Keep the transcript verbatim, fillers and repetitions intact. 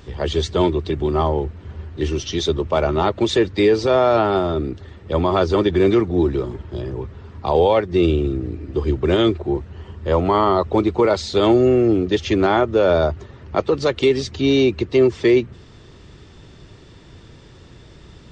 A gestão do Tribunal de Justiça do Paraná, com certeza, é uma razão de grande orgulho. A Ordem do Rio Branco é uma condecoração destinada a todos aqueles que, que tenham feito